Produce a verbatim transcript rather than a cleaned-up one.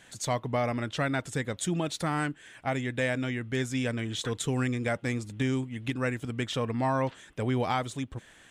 to talk about. I'm going to try not to take up too much time out of your day. I know you're busy. I know you're still touring and got things to do. You're getting ready for the big show tomorrow that we will obviously